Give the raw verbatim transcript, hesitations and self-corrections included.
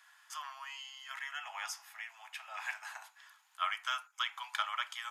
Eso muy horrible, lo voy a sufrir mucho, la verdad. Ahorita estoy con calor aquí